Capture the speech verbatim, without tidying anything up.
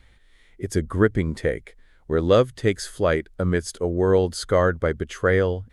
It's a gripping take, where love takes flight amidst a world scarred by betrayal